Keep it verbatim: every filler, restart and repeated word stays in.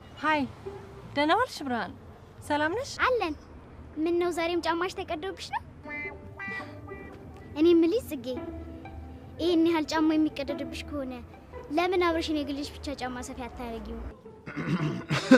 هاي ደህና ዋልሽ ብርሃን ሰላም ነሽ አለን ምን ነው ዛሬም ጫማሽ ተቀደውብሽ ነው እኔ ምልሽ ጽጌ ይሄን ያህል ጫማ የሚቀደድብሽ ከሆነ ለምን አብረሽን የግልሽ ብቻ ጫማ ሰፊ አታረጊው